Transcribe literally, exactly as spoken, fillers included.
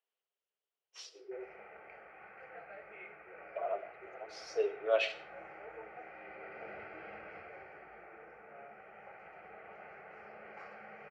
Não sei, eu acho que...